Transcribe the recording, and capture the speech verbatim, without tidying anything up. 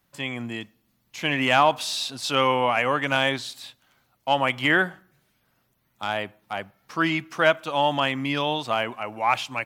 in the Trinity Alps, and so I organized all my gear. I I pre-prepped all my meals. I, I washed my